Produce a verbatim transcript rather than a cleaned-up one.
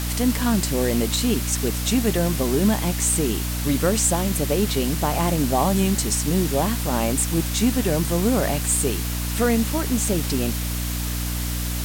and contour in the cheeks with Juvederm Voluma X C. Reverse signs of aging by adding volume to smooth laugh lines with Juvederm Volure X C. For important safety and